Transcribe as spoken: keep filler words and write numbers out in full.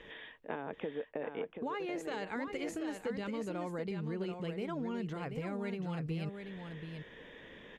Because uh, uh, why is that? Aren't isn't this the demo that already really like they don't want to drive? They already want to be in.